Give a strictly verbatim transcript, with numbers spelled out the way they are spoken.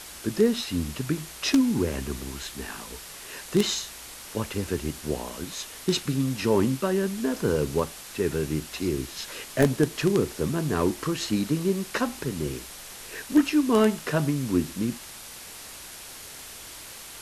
But there seemed to be two animals now. This, whatever it was, is being joined by another whatever it is, and the two of them are now proceeding in company. Would you mind coming with me,